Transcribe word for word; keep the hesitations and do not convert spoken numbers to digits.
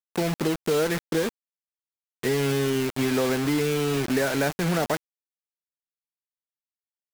con un producto de AliExpress eh, y lo vendí, le, le haces una página